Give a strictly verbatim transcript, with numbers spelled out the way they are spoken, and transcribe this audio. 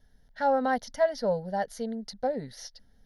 How am I to tell it all without seeming to boast?